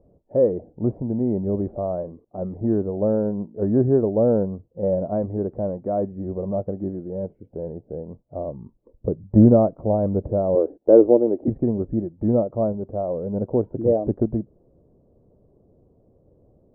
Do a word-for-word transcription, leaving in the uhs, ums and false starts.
hey, listen to me and you'll be fine. I'm here to learn, or you're here to learn, and I'm here to kind of guide you, but I'm not going to give you the answers to anything. Um, but do not climb the tower. That is one thing that keeps getting repeated. Do not climb the tower. And then, of course, the, yeah. the, the, the